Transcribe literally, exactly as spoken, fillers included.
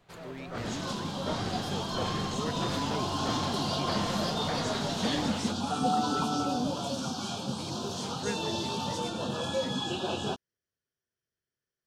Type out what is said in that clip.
Three and three.